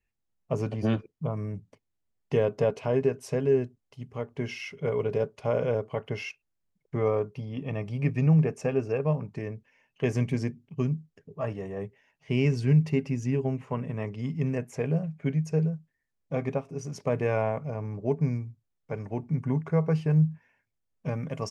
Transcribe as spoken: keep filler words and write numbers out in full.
Also diese, mhm. ähm, der, der Teil der Zelle, die praktisch, äh, oder der Teil äh, praktisch für die Energiegewinnung der Zelle selber und den Resynthesi- Rün- Eieiei, Resynthetisierung von Energie in der Zelle, für die Zelle, äh, gedacht ist, ist bei der ähm, roten, bei den roten Blutkörperchen ähm, etwas